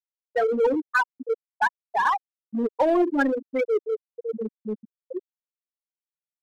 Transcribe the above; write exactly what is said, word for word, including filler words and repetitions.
So we always have to respect that. We always want to make sure that we're